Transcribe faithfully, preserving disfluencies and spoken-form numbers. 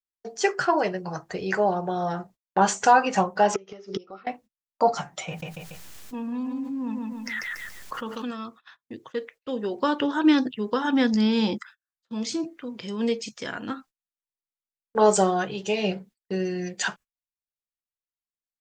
쭉 하고 있는 것 같아. 이거 아마 마스터하기 전까지 계속 이거 할 것 같아. 음. 그렇구나. 요 그래도 또 요가도 하면 요가하면은 정신도 개운해지지 않아? 맞아. 이게 그